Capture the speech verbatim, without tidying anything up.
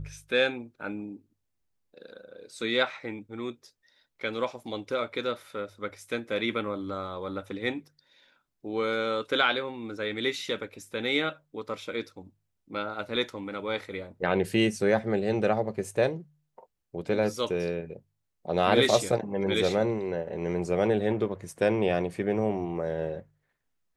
باكستان، عن آه، سياح هن- هنود كانوا راحوا في منطقة كده في في باكستان تقريبا، ولا ولا في الهند، وطلع عليهم زي ميليشيا باكستانية وطرشقتهم، ما قتلتهم من أبو آخر يعني. يعني في سياح من الهند راحوا باكستان وطلعت بالظبط. آه، انا عارف ميليشيا اصلا ان من ميليشيا. زمان ان من زمان الهند وباكستان يعني في بينهم آه،